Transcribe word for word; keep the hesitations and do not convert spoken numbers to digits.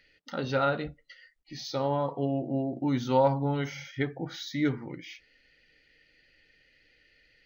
a Jari, que são a, o, o, os órgãos recursivos.